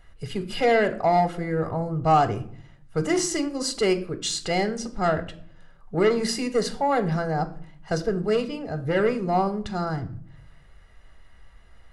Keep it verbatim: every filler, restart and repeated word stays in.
if you care at all for your own body, for this single stake which stands apart, where you see this horn hung up, has been waiting a very long time.